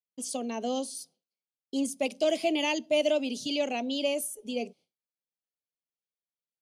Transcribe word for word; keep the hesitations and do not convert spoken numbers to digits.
Zona dos. Inspector General Pedro Virgilio Ramírez, director.